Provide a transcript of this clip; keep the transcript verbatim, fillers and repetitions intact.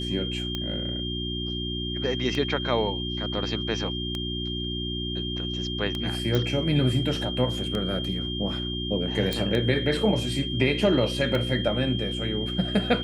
dieciocho. De dieciocho acabó, catorce empezó. Entonces, pues nada. dieciocho, mil novecientos catorce, es verdad, tío. Buah, joder, qué desastre. ¿Ves cómo? De hecho, lo sé perfectamente. Soy un...